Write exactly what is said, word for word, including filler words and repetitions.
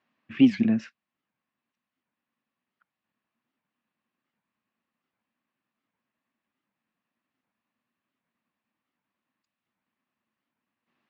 difíciles.